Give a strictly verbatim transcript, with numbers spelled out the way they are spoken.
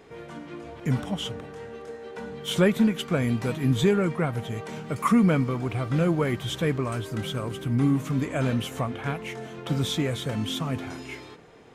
Impossible. Slayton explained that in zero gravity, a crew member would have no way to stabilize themselves to move from the L M's front hatch to the C S M's side hatch.